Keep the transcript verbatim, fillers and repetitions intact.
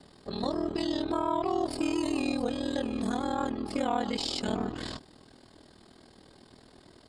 أمر بالمعروف ولا انهى عن فعل الشر.